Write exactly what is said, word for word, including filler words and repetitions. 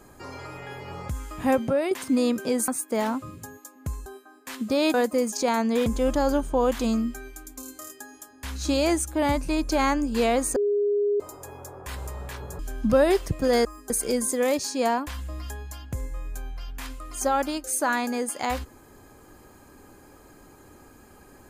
Her birth name is Nastya. Date of birth is January two thousand fourteen. She is currently ten years old. Birthplace is Russia. Zodiac sign is Aquarius.